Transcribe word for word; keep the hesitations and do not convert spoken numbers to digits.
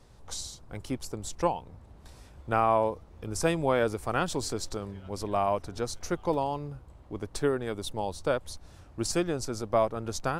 and keeps them strong. Now, in the same way as the financial system was allowed to just trickle on with the tyranny of the small steps, resilience is about understanding